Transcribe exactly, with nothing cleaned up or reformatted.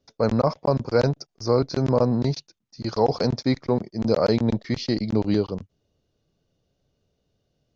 Beim Nachbarn brennt, sollte man nicht die Rauchentwicklung in der eigenen Küche ignorieren.